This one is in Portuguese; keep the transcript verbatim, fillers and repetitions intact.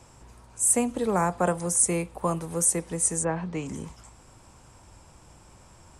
sempre lá para você quando você precisar dele.